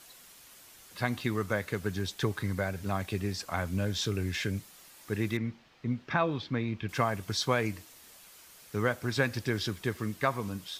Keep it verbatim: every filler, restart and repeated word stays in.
Thank you, Rebecca, for just talking about it like it is. I have no solution, but it im- impels me to try to persuade the representatives of different governments